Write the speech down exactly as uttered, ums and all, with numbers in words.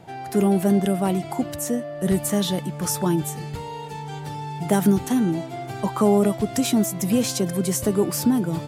którą wędrowali kupcy, rycerze i posłańcy. Dawno temu, około roku tysiąc dwieście dwudziestego ósmego,